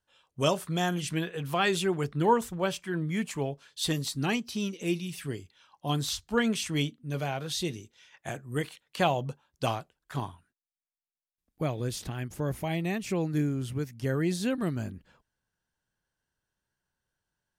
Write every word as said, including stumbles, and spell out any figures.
Wealth management advisor with Northwestern Mutual since nineteen eighty-three on Spring Street, Nevada City at rick kalb dot com. Well, it's time for financial news with Gary Zimmerman.